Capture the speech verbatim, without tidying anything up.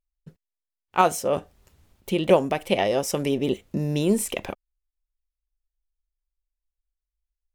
Alltså till de bakterier som vi vill minska på.